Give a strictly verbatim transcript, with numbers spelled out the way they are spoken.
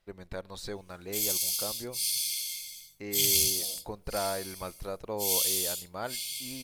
implementar, no sé, una ley, algún cambio eh, contra el maltrato eh, animal y